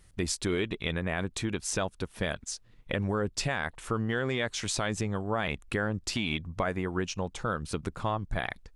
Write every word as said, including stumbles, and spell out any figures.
They stood in an attitude of self-defense and were attacked for merely exercising a right guaranteed by the original terms of the compact.